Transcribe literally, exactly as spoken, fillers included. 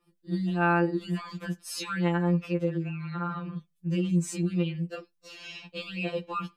la limitazione anche del, dell'inseguimento e porta